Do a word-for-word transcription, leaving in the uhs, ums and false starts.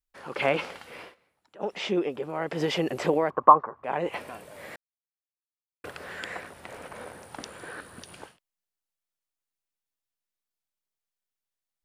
okay? Don't shoot and give him our position until we're at the bunker. Got it? Got it.